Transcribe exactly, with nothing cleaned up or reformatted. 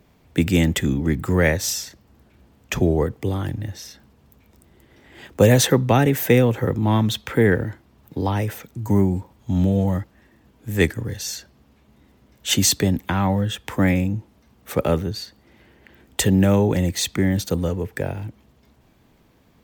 begin to regress toward blindness. But as her body failed her, Mom's prayer life grew more vigorous. She spent hours praying for others to know and experience the love of God.